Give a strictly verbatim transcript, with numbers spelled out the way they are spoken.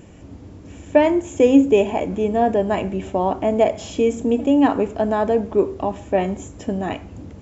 friend says they had dinner the night before and that she's meeting up with another group of friends tonight